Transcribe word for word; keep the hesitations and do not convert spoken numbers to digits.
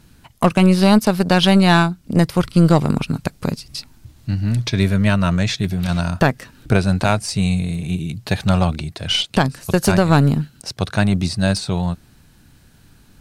organizująca wydarzenia networkingowe, można tak powiedzieć. Mhm, czyli wymiana myśli, wymiana tak. prezentacji i technologii też. Tak, spotkanie, zdecydowanie. Spotkanie biznesu.